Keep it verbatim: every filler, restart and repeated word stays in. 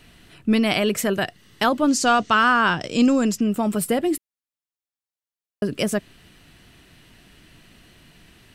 Men er Alexander Albon så bare endnu en sådan form for stepping? Altså